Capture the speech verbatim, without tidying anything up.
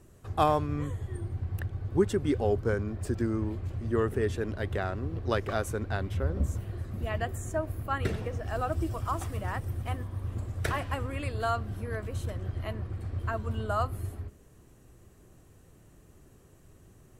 Um, would you be open to do Eurovision again, like as an entrance? Yeah, that's so funny because a lot of people ask me that, and I, I really love Eurovision, and I would love